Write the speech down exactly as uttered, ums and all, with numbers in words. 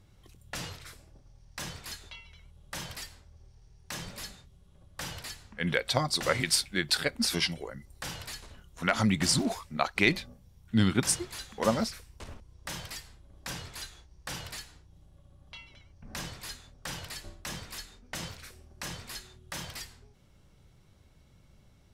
In der Tat, sogar hier in den Treppenzwischenräumen. Wonach haben die gesucht? Nach Geld? In den Ritzen? Oder was?